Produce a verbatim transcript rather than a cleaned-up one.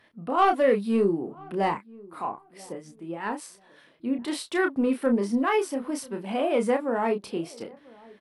"Bother you, Black Cock," says the ass. "You disturbed me from as nice a wisp of hay as ever I tasted.